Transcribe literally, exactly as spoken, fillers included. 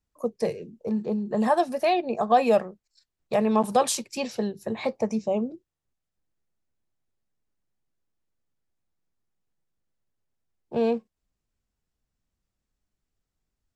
كنت ال ال الهدف بتاعي اني اغير، يعني ما افضلش كتير في ال- في الحتة دي، فاهمني؟ امم.